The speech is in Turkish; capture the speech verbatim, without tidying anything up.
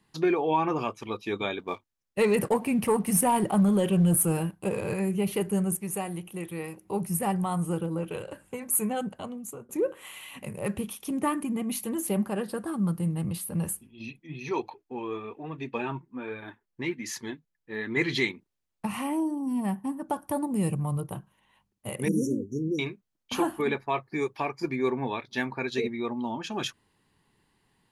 böyle o anı da hatırlatıyor galiba. Evet, o günkü o güzel anılarınızı, e, yaşadığınız güzellikleri, o güzel manzaraları hepsini an- anımsatıyor. E, Peki kimden dinlemiştiniz? Cem Karaca'dan mı dinlemiştiniz? Y- yok, o, onu bir bayan, e, neydi ismi? E, Mary Jane. Ha, ha, bak tanımıyorum onu da. E, Mary Jane dinleyin. Çok böyle farklı farklı bir yorumu var. Cem Karaca gibi yorumlamamış ama